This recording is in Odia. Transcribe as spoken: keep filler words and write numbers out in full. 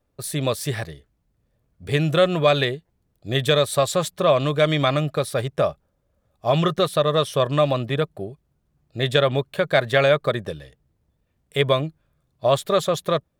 ମସିହାରେ ଭିନ୍ଦ୍ରନ୍‌ଓ୍ୱାଲେ ନିଜର ସଶସ୍ତ୍ର ଅନୁଗାମୀମାନଙ୍କ ସହିତ ଅମୃତସରର ସ୍ୱର୍ଣ୍ଣ ମନ୍ଦିରକୁ ନିଜର ମୁଖ୍ୟ କାର୍ଯ୍ୟାଳୟ କରିଦେଲେ ଏବଂ ଅସ୍ତ୍ରଶସ୍ତ୍ର